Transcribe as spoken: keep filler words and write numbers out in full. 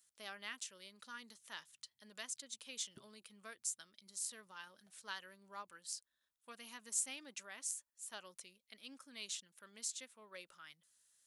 They are naturally inclined to theft, and the best education only converts them into servile and flattering robbers, for they have the same address, subtlety, and inclination for mischief or rapine.